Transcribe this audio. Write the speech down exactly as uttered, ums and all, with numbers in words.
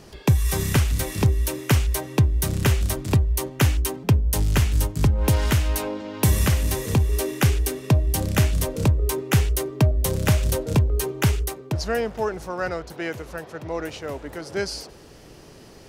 It's very important for Renault to be at the Frankfurt Motor Show because this